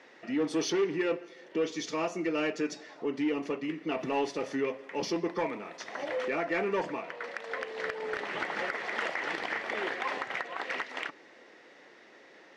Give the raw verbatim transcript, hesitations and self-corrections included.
die uns so schön hier durch die Straßen geleitet und die ihren verdienten Applaus dafür auch schon bekommen hat. Ja, gerne nochmal.